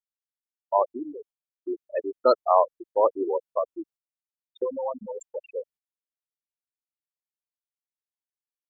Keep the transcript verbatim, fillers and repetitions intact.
or image is edited out before it was published, so no one knows for sure.